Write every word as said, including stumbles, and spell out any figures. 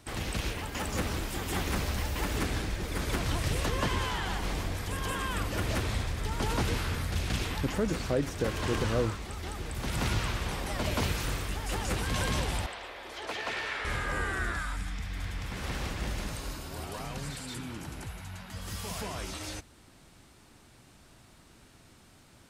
I tried to sidestep, what the hell? Round two. Fight.